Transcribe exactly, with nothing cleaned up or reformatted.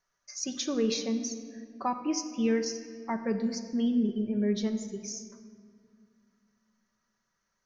situations, copious tears are produced mainly in emergencies.